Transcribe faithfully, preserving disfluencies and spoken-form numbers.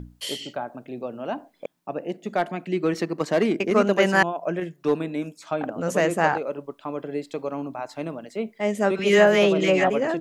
Add to कार्टमा click गर्नु होला। अब एड टु कार्टमा क्लिक गरिसके पछाडी यदि तपाईसँग अलरेडी डोमेन नेम छैन, तपाईले कतै अरु ठाउँबाट रेजिस्टर गराउनु भएको छैन भने चाहिँ